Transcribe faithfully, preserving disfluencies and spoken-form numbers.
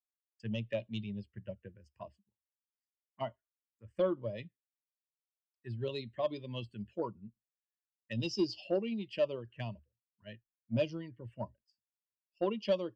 to make that meeting as productive as possible. All right, the third way is really probably the most important, and this is holding each other accountable, right? Measuring performance. Hold each other